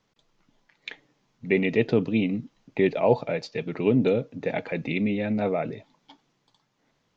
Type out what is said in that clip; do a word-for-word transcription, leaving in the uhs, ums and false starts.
Benedetto Brin gilt auch als der Begründer der Accademia Navale.